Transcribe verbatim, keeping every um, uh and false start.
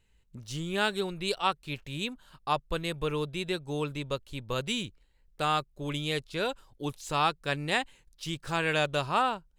जि'यां गै उं'दी हाकी टीम अपने बरोधी दे गोल दी बक्खी बधी तां कुड़ियें च उत्साह कन्नै चीखां-रड़द्द हा।